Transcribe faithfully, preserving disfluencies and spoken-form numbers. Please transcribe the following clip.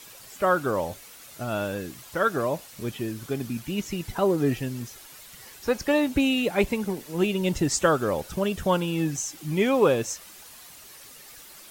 Stargirl. Uh, Stargirl, which is going to be D C Television's... So it's going to be, I think, leading into Stargirl, twenty twenty's newest